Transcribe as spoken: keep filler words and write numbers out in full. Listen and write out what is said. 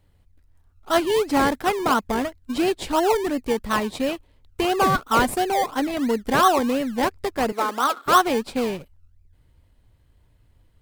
અહીં ઝારખંડમાં પણ જે છઉ નૃત્ય થાય છે તેમાં આસનો અને મુદ્રાઓને વ્યક્ત કરવામાં આવે છે.